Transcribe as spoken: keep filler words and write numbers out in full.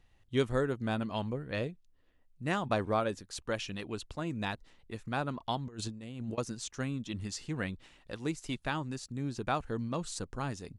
You have heard of Madame Ombre, eh? Now, by Raleigh's expression, it was plain that, if Madame Ombre's name wasn't strange in his hearing, at least he found this news about her most surprising.